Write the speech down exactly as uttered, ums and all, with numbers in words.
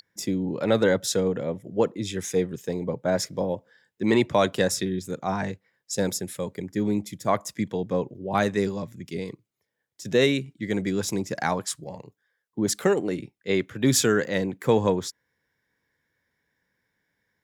to another episode of What is Your Favorite Thing About Basketball, the mini podcast series that I, Samson Folk, am doing to talk to people about why they love the game. Today, you're going to be listening to Alex Wong, who is currently a producer and co-host